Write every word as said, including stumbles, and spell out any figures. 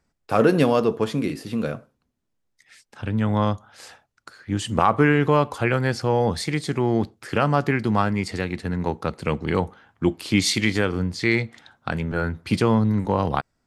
다른 영화도 보신 게 있으신가요? 다른 영화, 그 요즘 마블과 관련해서 시리즈로 드라마들도 많이 제작이 되는 것 같더라고요. 로키 시리즈라든지 아니면 비전과